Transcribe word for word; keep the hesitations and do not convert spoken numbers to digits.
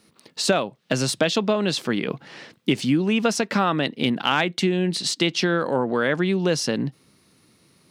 So, as a special bonus for you, if you leave us a comment in iTunes, Stitcher, or wherever you listen,